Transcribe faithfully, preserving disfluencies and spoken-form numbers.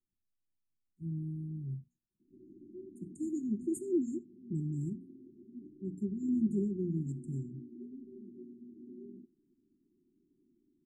음, 조카랑 피사나? 맞나요? 네, 그거 한번 들어본 것 같아요.